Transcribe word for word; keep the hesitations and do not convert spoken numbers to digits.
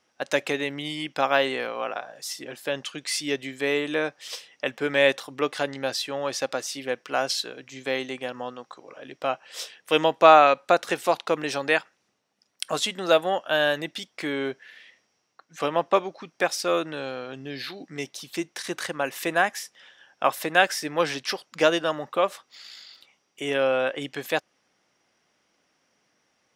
Attack Academy, pareil, euh, voilà, si elle fait un truc, s'il y a du veil, elle peut mettre bloc réanimation et sa passive elle place euh, du veil également, donc voilà, elle n'est pas vraiment pas, pas très forte comme légendaire. Ensuite nous avons un épique que vraiment pas beaucoup de personnes euh, ne jouent, mais qui fait très très mal, Phénax. Alors Phénax, et moi je l'ai toujours gardé dans mon coffre, et, euh, et il peut faire